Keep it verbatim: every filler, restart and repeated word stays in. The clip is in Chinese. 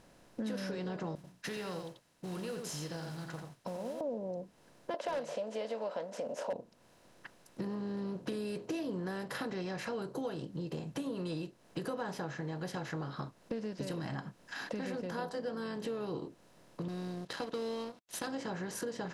就属于那种只有五六集的那种。哦，那这样情节就会很紧凑。嗯，比电影呢看着要稍微过瘾一点。电影里一个半小时、两个小时嘛，哈，对对对，就没了。对对对对，但是它这个呢，就嗯，差不多三个小时、四个小时